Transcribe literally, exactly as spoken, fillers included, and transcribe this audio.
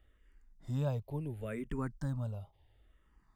हे ऐकून वाईट वाटतंय मला.